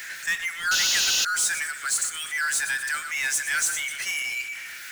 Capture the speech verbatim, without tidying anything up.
Then you already get the person who was twelve years at Adobe as an S V P.